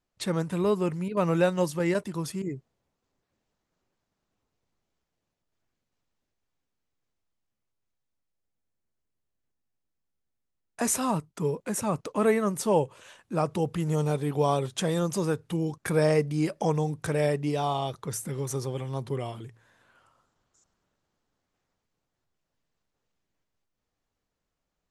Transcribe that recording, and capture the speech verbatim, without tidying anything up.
Cioè, mentre loro dormivano, li hanno svegliati così. Esatto, esatto. Ora io non so la tua opinione al riguardo, cioè io non so se tu credi o non credi a queste cose sovrannaturali.